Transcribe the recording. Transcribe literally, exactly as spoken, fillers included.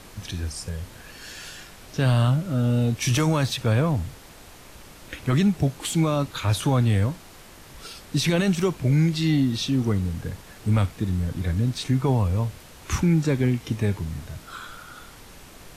들으셨어요. 자, 어, 주정화 씨가요. 여긴 복숭아 가수원이에요. 이 시간엔 주로 봉지 씌우고 있는데 음악 들으며 일하면 즐거워요. 풍작을 기대해 봅니다.